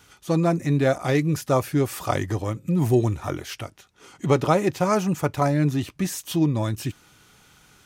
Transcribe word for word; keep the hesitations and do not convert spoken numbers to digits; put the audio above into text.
sondern in der eigens dafür freigeräumten Wohnhalle statt. Über drei Etagen verteilen sich bis zu neunzig